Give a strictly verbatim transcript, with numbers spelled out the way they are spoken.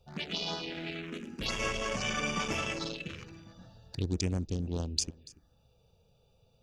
Karibu tena mpendwa msikizaji.